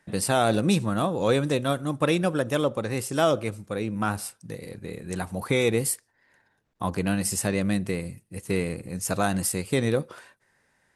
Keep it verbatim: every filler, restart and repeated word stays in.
Pensaba lo mismo, ¿no? Obviamente no, no por ahí no plantearlo por ese lado, que es por ahí más de, de- de las mujeres, aunque no necesariamente esté encerrada en ese género,